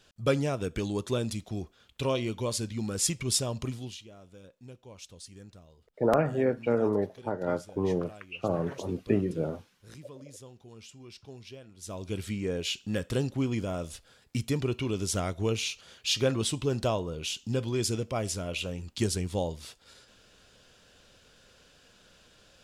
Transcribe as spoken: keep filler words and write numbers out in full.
Banhada pelo Atlântico, Troia goza de uma situação privilegiada na costa ocidental. Can I hear Jeremy Taggart's new chant on Deezer? Rivalizam com as suas congêneres algarvias na tranquilidade e temperatura das águas, chegando a suplantá-las na beleza da paisagem que as envolve.